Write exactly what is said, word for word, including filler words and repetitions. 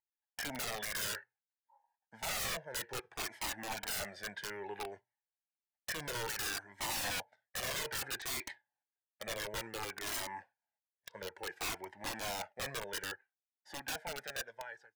two milliliter vial, and they put zero point five milligrams into a little two milliliter vial, and I don't have to take another one milligram, another zero point five with one, uh, one milliliter. So definitely within that device, I